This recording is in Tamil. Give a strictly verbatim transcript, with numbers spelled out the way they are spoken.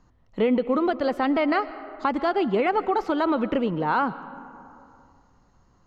ரெண்டு குடும்பத்துல சண்டைன்னா அதுக்காக இழவ கூட சொல்லாம விட்டுருவீங்களா?